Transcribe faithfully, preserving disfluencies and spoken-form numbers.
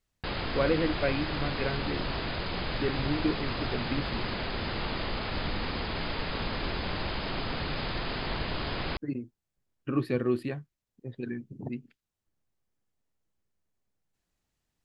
¿Cuál es el país más grande del mundo en superficie? Sí. Rusia, Rusia. Excelente, sí.